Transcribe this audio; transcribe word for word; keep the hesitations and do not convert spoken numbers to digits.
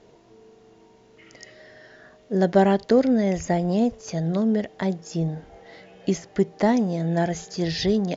Лабораторное занятие номер один. Испытание на растяжение